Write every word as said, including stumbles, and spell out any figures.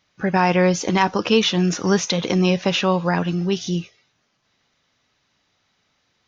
providers, and applications listed in the official routing wiki.